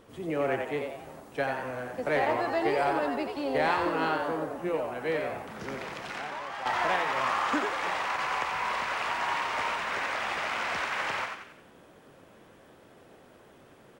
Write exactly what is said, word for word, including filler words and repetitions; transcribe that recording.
Signore che, cioè, eh, prego, che ha, che ha una soluzione, vero? Prego.